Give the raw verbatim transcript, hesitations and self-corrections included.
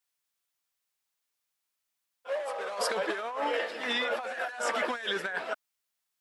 Esperar os campeões e fazer essa aqui com eles, né?